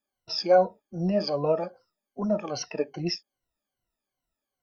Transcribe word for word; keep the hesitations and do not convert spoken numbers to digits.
El potencial n'és alhora una de les característiques.